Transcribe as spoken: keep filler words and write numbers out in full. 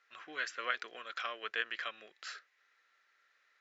Who has the right to own a car will then become moot.